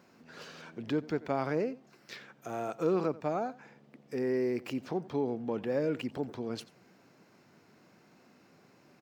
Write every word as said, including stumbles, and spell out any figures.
de préparer euh, un repas et qui prend pour modèle, qui prend pour